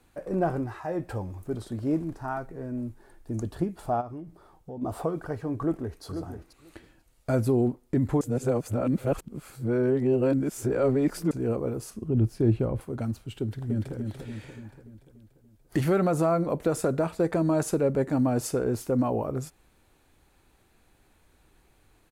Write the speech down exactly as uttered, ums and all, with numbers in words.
inneren Haltung würdest du jeden Tag in den Betrieb fahren, um erfolgreich und glücklich zu sein? Also Impuls, dass er aufs Anfahrtgerennen ist sehr wechselnd, aber das reduziere ich ja auf ganz bestimmte Klientel. Ich würde mal sagen, ob das der Dachdeckermeister, der Bäckermeister ist, der Maurer, das